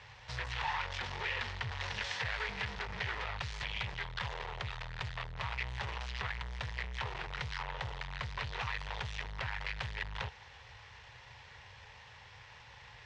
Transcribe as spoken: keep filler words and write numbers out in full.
It's hard to win. You're staring in the mirror, seeing your cold. A body full of strength, in total control. But life holds you back. It